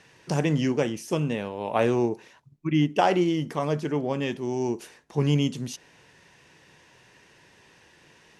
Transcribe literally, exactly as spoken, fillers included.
다른 이유가 있었네요. 아유, 우리 딸이 강아지를 원해도 본인이 좀